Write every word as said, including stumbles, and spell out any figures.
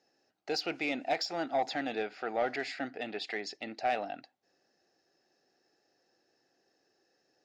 This would be an excellent alternative for larger shrimp industries in Thailand.